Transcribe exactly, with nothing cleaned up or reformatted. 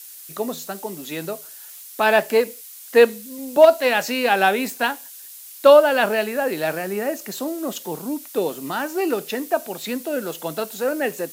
y cómo se están conduciendo para que te bote así a la vista toda la realidad. Y la realidad es que son unos corruptos. Más del ochenta por ciento de los contratos, eran el setenta por ciento.